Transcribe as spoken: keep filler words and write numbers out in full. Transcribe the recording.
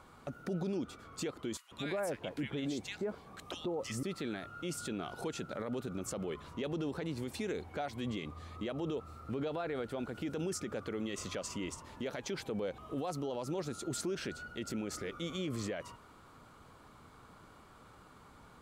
отпугнуть тех, кто испугается, и привлечь тех, кто действительно истинно хочет работать над собой. Я буду выходить в эфиры каждый день. Я буду выговаривать вам какие-то мысли, которые у меня сейчас есть. Я хочу, чтобы у вас была возможность услышать эти мысли и их взять.